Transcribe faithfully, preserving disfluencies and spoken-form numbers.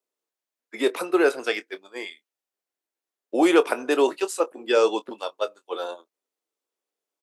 그게 판도라의 상자이기 때문에 오히려 반대로 흑역사 공개하고 돈 안 받는 거랑